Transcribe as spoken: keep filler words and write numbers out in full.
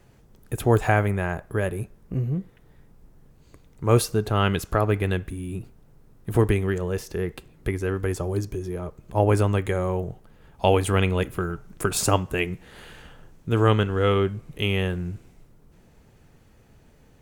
it's worth having that ready. Mm-hmm. Most of the time, it's probably going to be, if we're being realistic, because everybody's always busy, up, always on the go, always running late for, for something. The Roman Road and